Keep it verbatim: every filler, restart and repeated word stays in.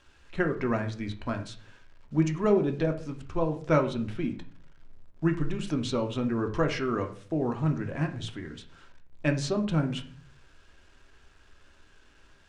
characterize these plants, which grow at a depth of twelve thousand feet, reproduce themselves under a pressure of four hundred atmospheres, and sometimes